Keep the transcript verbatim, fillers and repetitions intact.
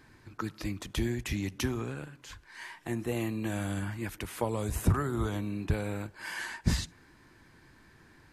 a good thing to do till you do it. And then uh, you have to follow through and uh,